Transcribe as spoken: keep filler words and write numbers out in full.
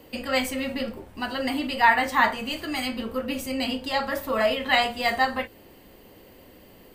एक वैसे भी बिल्कुल मतलब नहीं बिगाड़ना चाहती थी, तो मैंने बिल्कुल भी इसे नहीं किया, बस थोड़ा ही ट्राई किया था। बट